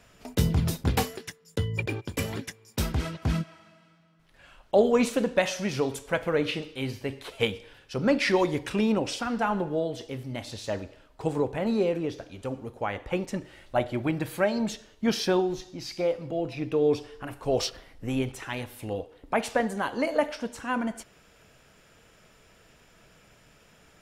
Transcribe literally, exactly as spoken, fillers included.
Always for the best results, preparation is the key. So make sure you clean or sand down the walls if necessary. Cover up any areas that you don't require painting, like your window frames, your sills, your skirting boards, your doors, and of course, the entire floor. By spending that little extra time and attention